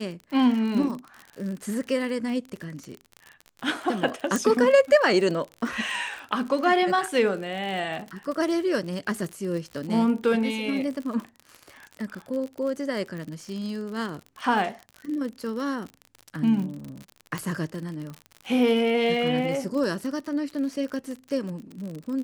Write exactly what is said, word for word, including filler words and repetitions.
うんうんもう、うん、続けられないって感じ。でも私憧もれてはいるの。憧れなんかますよね。憧れるよね、朝強い人ね。本当私のねに。でもなんか高校時代からの親友ははい。彼女はあうのん。朝方なのよ。だからねへすえ。ごい朝方の人の生活ってもう、もう本